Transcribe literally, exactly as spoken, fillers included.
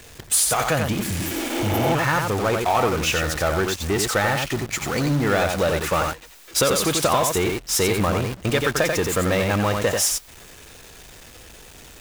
Stuck on defense? You won't have the right auto insurance coverage. This crash could drain your athletic fund. So switch to Allstate, save money, and get protected from mayhem like this.